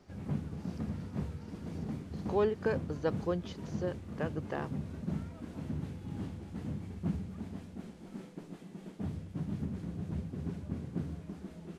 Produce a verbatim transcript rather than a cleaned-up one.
Сколько закончится тогда?